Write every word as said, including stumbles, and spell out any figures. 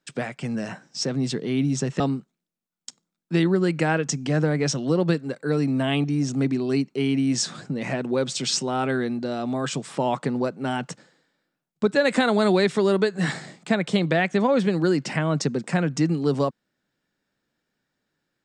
back in the seventies or eighties, I think. Um, they really got it together, I guess, a little bit in the early nineties, maybe late eighties, when they had Webster Slaughter and uh, Marshall Faulk and whatnot. But then it kind of went away for a little bit, kind of came back. They've always been really talented, but kind of didn't live up